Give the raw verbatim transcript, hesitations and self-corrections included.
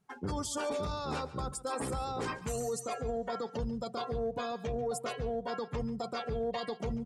Du show Baxter Sam, wo ist da Ober, du Kunde da Ober, wo ist da Ober, du Kunde da Ober, du Kunde.